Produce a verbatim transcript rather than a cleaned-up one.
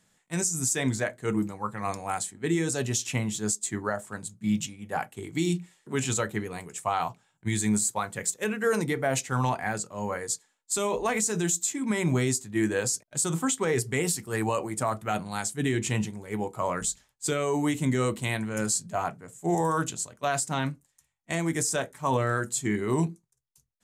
And this is the same exact code we've been working on in the last few videos. I just changed this to reference b g dot k v, which is our K V language file. I'm using the Sublime Text Editor and the Git Bash terminal as always. So like I said, there's two main ways to do this. So the first way is basically what we talked about in the last video, changing label colors. So we can go canvas.before, just like last time, and we can set color to